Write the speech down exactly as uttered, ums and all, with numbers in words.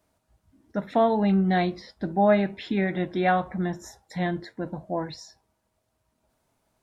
The following night, the boy appeared at the alchemist's tent with a horse.